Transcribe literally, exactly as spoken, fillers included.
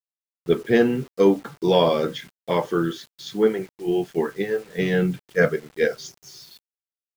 The Pin Oak Lodge offers swimming pool for in- and cabin guests.